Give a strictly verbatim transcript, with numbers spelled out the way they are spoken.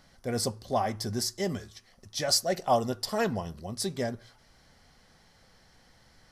that is applied to this image, just like out in the timeline. Once again,